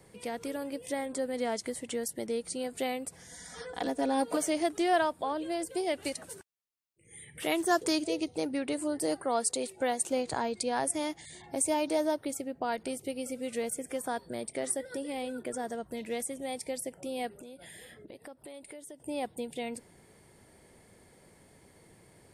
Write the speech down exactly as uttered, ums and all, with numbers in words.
क्या आती रहूँगी फ्रेंड जो मेरी आज के वीडियोस में देख रही हैं फ्रेंड्स। अल्लाह ताला आपको सेहत दे और आप ऑलवेज भी हैप्पी रहो। फ्रेंड्स आप देख रहे हैं कितने ब्यूटीफुल से क्रॉस स्टिच ब्रेसलेट आइडियाज़ हैं। ऐसे आइडियाज़ आप किसी भी पार्टीज़ पे किसी भी ड्रेसेस के साथ मैच कर सकती हैं। इनके साथ आप अपने ड्रेसेस मैच कर सकती हैं, अपनी मेकअप मैच कर सकती हैं, अपनी फ्रेंड्स